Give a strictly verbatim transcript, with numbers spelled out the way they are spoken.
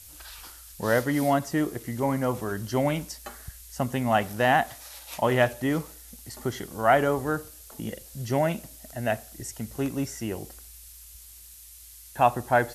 wherever you want to. If you're going over a joint, something like that, all you have to do is push it right over the joint, and that is completely sealed. Copper pipes